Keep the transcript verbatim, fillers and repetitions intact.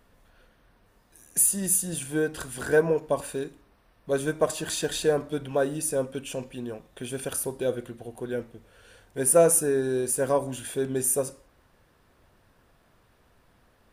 Si, si je veux être vraiment parfait, bah, je vais partir chercher un peu de maïs et un peu de champignons, que je vais faire sauter avec le brocoli un peu. Mais ça, c'est c'est rare où je le fais, mais ça,